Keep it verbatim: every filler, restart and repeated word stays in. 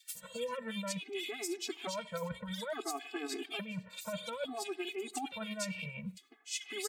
four hundred nineteen days to tell us how his whereabouts theory. I mean, Hassan, what was in April twenty nineteen, he